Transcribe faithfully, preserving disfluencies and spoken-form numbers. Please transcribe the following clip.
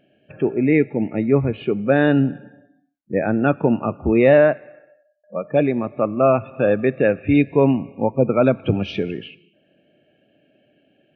إليكم أيها الشبان لأنكم أقوياء وكلمة الله ثابتة فيكم وقد غلبتم الشرير.